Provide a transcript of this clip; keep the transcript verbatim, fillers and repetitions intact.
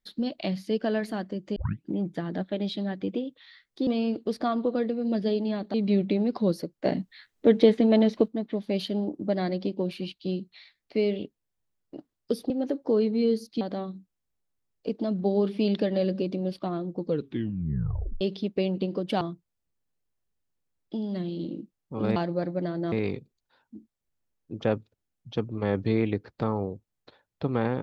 उसमें ऐसे कलर्स आते थे, इतनी ज्यादा फिनिशिंग आती थी कि मैं उस काम को करने में मजा ही नहीं आता, ब्यूटी में खो सकता है। पर जैसे मैंने उसको अपना प्रोफेशन बनाने की कोशिश की, फिर उसमें मतलब कोई भी उसकी ज्यादा इतना बोर फील करने लग गई थी मैं उस काम को करती हूँ, एक ही पेंटिंग को चाह नहीं बार बार बनाना। वही जब जब मैं भी लिखता हूँ तो मैं